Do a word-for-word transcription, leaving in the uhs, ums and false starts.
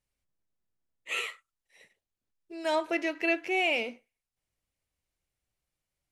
No, pues yo creo que